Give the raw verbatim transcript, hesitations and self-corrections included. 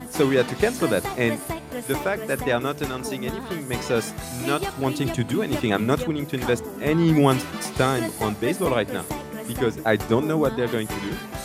So we had to cancel that. And the fact that they are not announcing anything makes us not wanting to do anything. I'm not willing to invest anyone's time on baseball right now because I don't know what they're going to do.